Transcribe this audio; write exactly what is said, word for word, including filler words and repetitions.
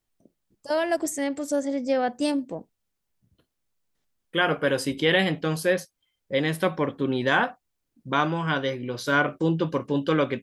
Todo lo que usted me puso a hacer lleva tiempo. Claro, pero si quieres, entonces, en esta oportunidad, vamos a desglosar punto por punto lo que